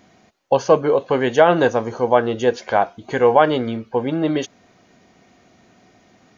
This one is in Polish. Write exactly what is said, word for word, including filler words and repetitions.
Osoby odpowiedzialne za wychowanie dziecka i kierowanie nim powinny mieć